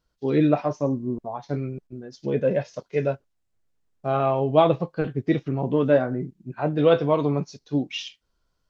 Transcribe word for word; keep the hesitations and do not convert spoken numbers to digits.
وايه اللي حصل عشان اسمه ايه ده يحصل كده. ف- وبقعد افكر كتير في الموضوع ده يعني لحد دلوقتي برضه ما نسيتهوش.